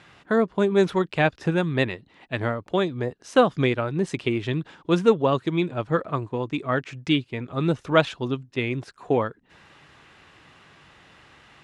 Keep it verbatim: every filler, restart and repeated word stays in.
Her appointments were kept to the minute, and her appointment, self-made on this occasion, was the welcoming of her uncle, the Archdeacon, on the threshold of Dane's court.